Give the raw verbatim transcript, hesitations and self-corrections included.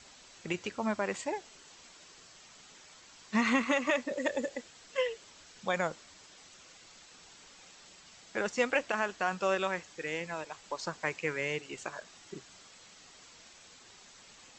Crítico, me parece. Bueno, pero siempre estás al tanto de los estrenos, de las cosas que hay que ver y esas. Sí.